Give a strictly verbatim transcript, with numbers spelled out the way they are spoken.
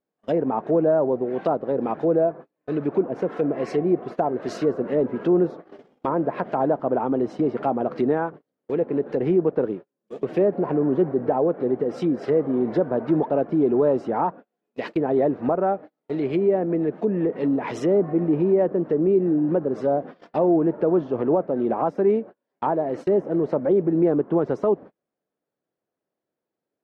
غير معقولة وضغوطات غير معقولة، أنه بكل أسف ثم أساليب تستعمل في السياسة الآن في تونس ما عندها حتى علاقة بالعمل السياسي قام على اقتناع، ولكن الترهيب والترغيب. وفات نحن نجدد دعوتنا لتأسيس هذه الجبهة الديمقراطية الواسعة اللي حكينا عليها ألف مرة، اللي هي من كل الأحزاب اللي هي تنتمي للمدرسة أو للتوجه الوطني العصري، على أساس أنه سبعين بالمئة من التوانسة صوت